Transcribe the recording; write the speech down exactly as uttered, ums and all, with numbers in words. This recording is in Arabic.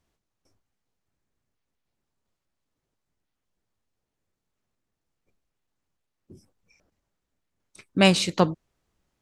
ماشي طب.